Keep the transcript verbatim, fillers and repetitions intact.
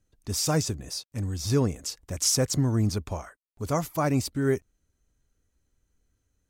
decisiveness, and resilience that sets Marines apart. With our fighting spirit...